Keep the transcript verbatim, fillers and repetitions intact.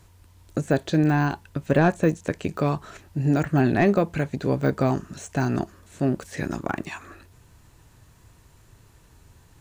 zaczyna wracać do takiego normalnego, prawidłowego stanu funkcjonowania.